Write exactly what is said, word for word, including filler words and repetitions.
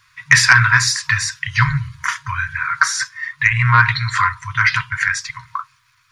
ist ein Rest des Jungfbollwerks, der ehemaligen Frankfurter Stadtbefestigung.